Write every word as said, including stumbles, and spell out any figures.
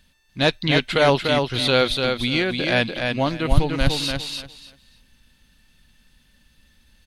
Net neutrality, Net neutrality preserves, preserves the weird, weird and, and wonderfulness, wonderfulness